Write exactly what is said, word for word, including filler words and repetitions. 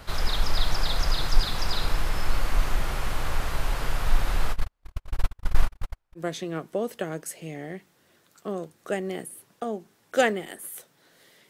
Brushing out both dogs' hair. Oh goodness, oh goodness.